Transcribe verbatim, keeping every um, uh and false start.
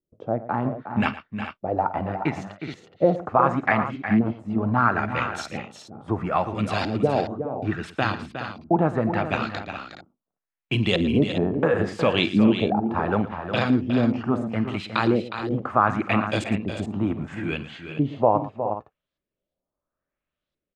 Steigt ein, na, na, weil er einer ist. Er ist quasi ein nationaler Weltstar, so wie auch unser Iris Berben oder Senta Berger. In der äh, sorry, Nickel-Abteilung rangieren schlussendlich alle, die quasi ein öffentliches Leben führen. Stichwort